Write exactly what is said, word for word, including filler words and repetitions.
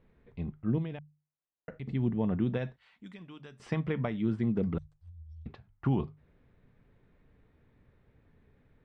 in Luminar. If you would want to do that, you can do that simply by using the blend tool.